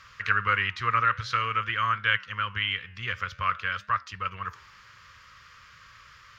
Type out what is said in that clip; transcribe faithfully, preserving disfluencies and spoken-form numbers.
Thank everybody to another episode of the On Deck M L B D F S podcast, brought to you by the wonderful